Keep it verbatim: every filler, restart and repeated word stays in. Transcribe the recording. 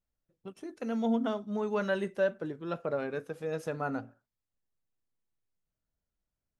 Pues sí, tenemos una muy buena lista de películas para ver este fin de semana.